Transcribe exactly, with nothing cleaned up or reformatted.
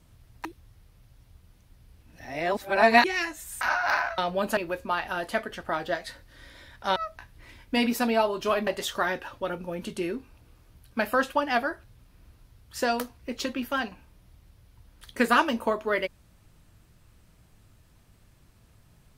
That's what I got. Yes! Um, once I'm with my uh, temperature project, uh, maybe some of y'all will join me and describe what I'm going to do. My first one ever, so it should be fun. Because I'm incorporating